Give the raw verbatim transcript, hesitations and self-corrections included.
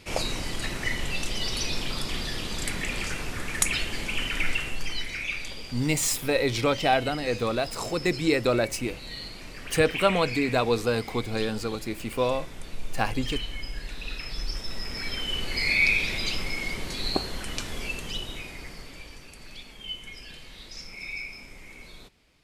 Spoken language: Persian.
نصف اجرا کردن عدالت خود بی‌عدالتیه. طبق ماده دوازده کدهای انضباطی فیفا، تحریک